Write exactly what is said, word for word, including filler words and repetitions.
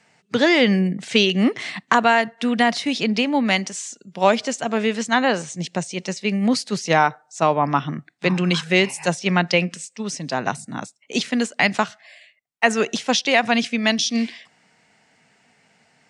Brillen fegen, aber du natürlich in dem Moment es bräuchtest, aber wir wissen alle, dass es nicht passiert, deswegen musst du es ja sauber machen, wenn oh, du nicht willst, dass jemand denkt, dass du es hinterlassen hast. Ich finde es einfach, also ich verstehe einfach nicht, wie Menschen